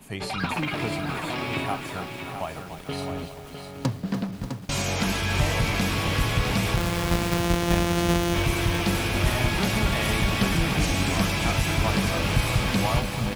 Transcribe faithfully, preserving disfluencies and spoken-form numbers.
facing two prisoners captured by the police.